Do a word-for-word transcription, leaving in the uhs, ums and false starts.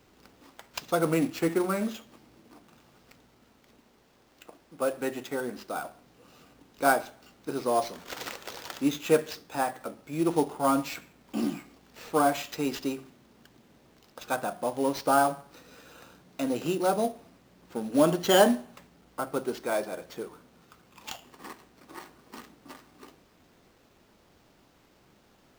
It's like I'm eating chicken wings, but vegetarian style. Guys, this is awesome. These chips pack a beautiful crunch, fresh, tasty. It's got that buffalo style. And the heat level, from one to ten, I put this guy's at a two.